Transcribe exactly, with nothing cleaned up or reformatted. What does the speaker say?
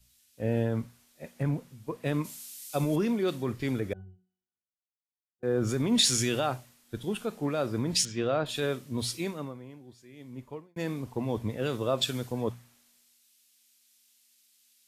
הם, הם, הם אמורים להיות בולטים לגמרי. זה מין שזירה, פטרושקה כולה זה מין שזירה של נושאים עממיים רוסיים מכל מיני מקומות, מערב רב של מקומות.